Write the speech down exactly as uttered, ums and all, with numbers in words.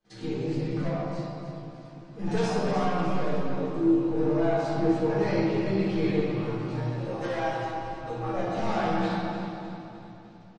schemes and cards. In testifying over the last three or four days, you indicated that at times